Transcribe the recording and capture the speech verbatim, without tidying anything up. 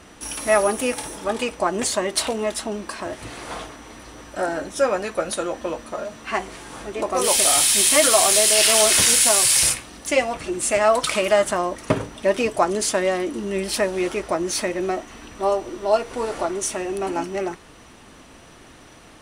係啊，揾啲揾啲滾水沖一沖佢。誒，即係揾啲滾水淥一淥佢。係，揾啲滾水。唔使落，你你你我你就即係我平時喺屋企咧，就有啲滾水啊，暖水會有啲滾水咁樣，攞攞一杯滾水咁樣淋一淋。